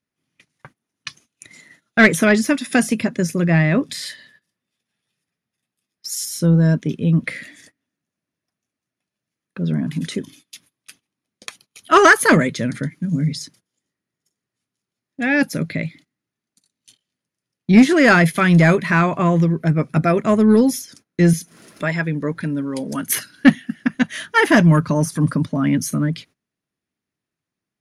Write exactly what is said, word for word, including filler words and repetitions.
All right, so I just have to fussy cut this little guy out so that the ink goes around him too. Oh, that's all right, Jennifer. No worries. That's okay. Usually I find out how all the about all the rules is by having broken the rule once. I've had more calls from compliance than I can.